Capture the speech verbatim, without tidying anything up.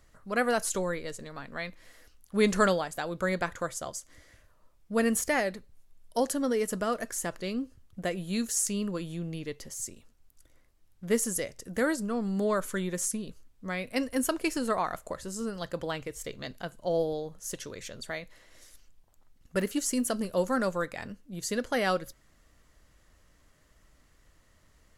whatever that story is in your mind, right? We internalize that. We bring it back to ourselves. When instead, ultimately, it's about accepting that you've seen what you needed to see. This is it. There is no more for you to see, right? And in some cases there are, of course. This isn't like a blanket statement of all situations, right? But if you've seen something over and over again, you've seen it play out, it's